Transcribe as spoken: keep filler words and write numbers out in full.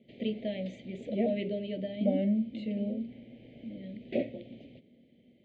three times with yep. povidone iodine. One, two. Yeah.